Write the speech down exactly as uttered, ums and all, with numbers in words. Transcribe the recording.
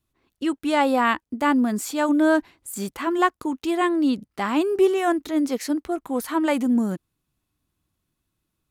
इउ पि आइआ दान मोनसेयावनो जिथाम लाख कौटि रांनि दाइन बिलियन ट्रेन्जेक्सनफोरखौ सामलायदोंमोन।